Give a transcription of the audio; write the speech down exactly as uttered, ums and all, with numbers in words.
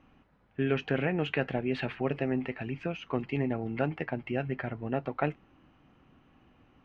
Los terrenos que atraviesa fuertemente calizos contienen abundante cantidad de carbonato cálcico.